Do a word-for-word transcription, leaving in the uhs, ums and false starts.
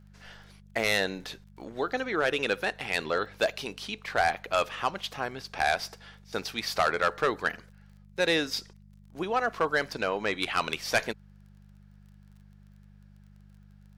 And we're going to be writing an event handler that can keep track of how much time has passed since we started our program. That is, we want our program to know maybe how many seconds